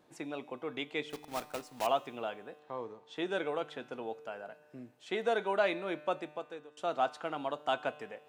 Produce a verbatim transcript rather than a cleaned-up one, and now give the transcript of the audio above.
Signal ಕೊಟ್ಟು D K Shivakumar ಕಳ್ಸಿ ಬಹಳ ತಿಂಗಳಾಗಿದೆ. ಹೌದು, ಶ್ರೀಧರ್ ಗೌಡ ಕ್ಷೇತ್ರದಲ್ಲಿ ಹೋಗ್ತಾ ಇದ್ದಾರೆ. ಶ್ರೀಧರ್ ಗೌಡ ಇನ್ನೂ ಇಪ್ಪತ್ ಇಪ್ಪತ್ತೈದು ವರ್ಷ ರಾಜಕಾರಣ ಮಾಡೋ ತಾಕತ್ತಿದೆ.